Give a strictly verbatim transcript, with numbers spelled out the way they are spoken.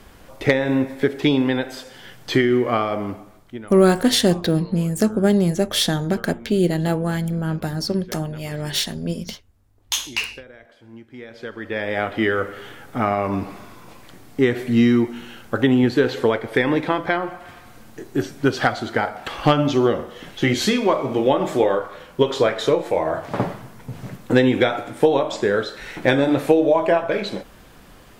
ten fifteen minutes to um olwakashatu ninza kuba ninza kushamba kapiira na bwanyuma mbanza mu town ya Rwashamiri. FedEx and U P S every day out here. Um, if you are going to use this for like a family compound, it's, this house has got tons of room. So you see what the one floor looks like so far, and then you've got the full upstairs, and then the full walkout basement.